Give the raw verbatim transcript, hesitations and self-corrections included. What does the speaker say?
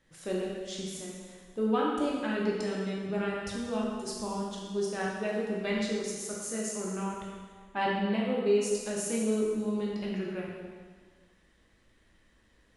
Philip, she said, the one thing I determined when I threw out the sponge was that whether the venture was a success or not, I'd never waste a single moment in regret.